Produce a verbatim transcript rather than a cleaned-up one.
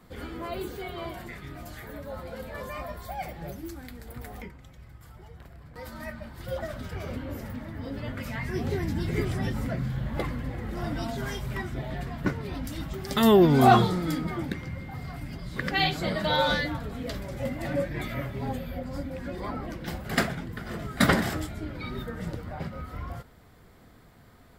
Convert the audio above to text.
Oh. Patient, Devon.